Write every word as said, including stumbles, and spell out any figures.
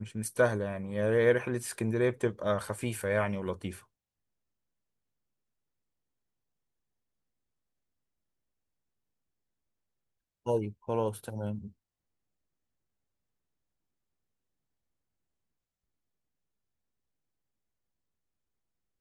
مش مستاهلة يعني، يا رحلة اسكندرية بتبقى خفيفة يعني ولطيفة. طيب خلاص تمام.